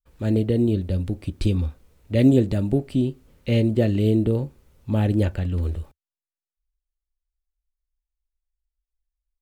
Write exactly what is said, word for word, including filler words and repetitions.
mane Daniel Dambuki timo. Daniel Dambuki en jalendo mar Nyakalondo.